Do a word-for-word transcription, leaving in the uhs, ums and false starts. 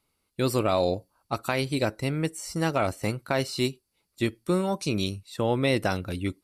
夜空を赤い火が点滅しながら旋回し、十分おきに照明弾がゆっ